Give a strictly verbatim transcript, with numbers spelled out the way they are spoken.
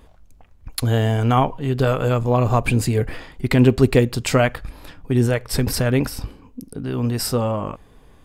Uh, now you have a lot of options here. You can duplicate the track with the exact same settings on this uh,